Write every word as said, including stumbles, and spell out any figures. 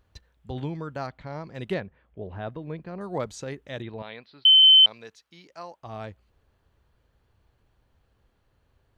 bloomer dot com. And again, we'll have the link on our website at eliances dot com. That's E L I